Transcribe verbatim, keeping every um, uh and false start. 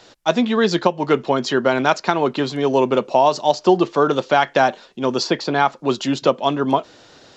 I think you raised a couple good points here, Ben, and that's kind of what gives me a little bit of pause. I'll still defer to the fact that, you know, the six and a half was juiced up under money.